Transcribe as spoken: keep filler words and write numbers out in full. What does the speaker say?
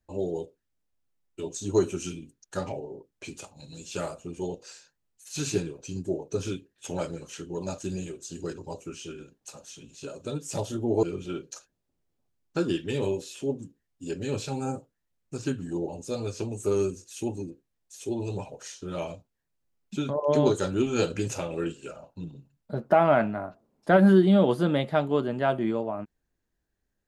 然后有机会就是刚好品尝一下，就是说之前有听过，但是从来没有吃过。那今天有机会的话，就是尝试一下。但是尝试过后，就是它也没有说，也没有像那那些旅游网站的什么的说的说的那么好吃啊，就是给我的感觉就是很平常而已啊。嗯，呃，当然啦，但是因为我是没看过人家旅游网